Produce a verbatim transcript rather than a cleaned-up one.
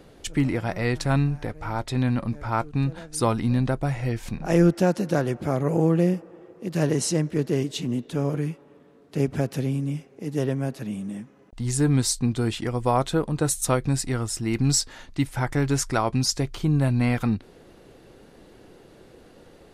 Das Spiel ihrer Eltern, der Patinnen und Paten, soll ihnen dabei helfen. Aiutate dalle parole e dall'esempio dei genitori, dei padrini e delle madrine. Diese müssten durch ihre Worte und das Zeugnis ihres Lebens die Fackel des Glaubens der Kinder nähren.